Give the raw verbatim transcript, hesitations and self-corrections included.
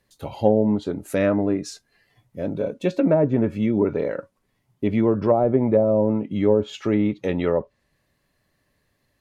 to homes and families. And uh, just imagine if you were there, if you were driving down your street and you're